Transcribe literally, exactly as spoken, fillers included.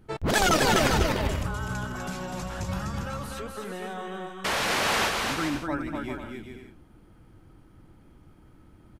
I'm bringing the party to you.